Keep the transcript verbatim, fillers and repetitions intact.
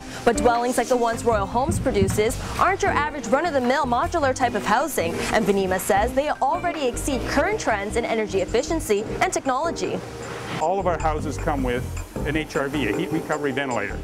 But dwellings like the ones Royal Homes produces aren't your average run-of-the-mill modular type of housing, and Venema says they already exceed current trends in energy efficiency and technology. All of our houses come with an H R V, a heat recovery ventilator.